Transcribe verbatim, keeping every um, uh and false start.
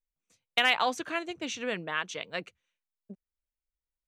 And I also kind of think they should have been matching. Like,